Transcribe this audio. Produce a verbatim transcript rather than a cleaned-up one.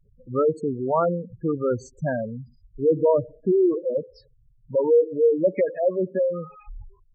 verses one to verse ten. We'll go through it, but we'll, we'll look at everything